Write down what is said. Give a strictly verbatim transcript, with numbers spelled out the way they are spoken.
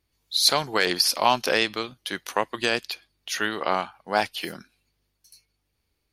Sound waves aren't able to propagate through a vacuum.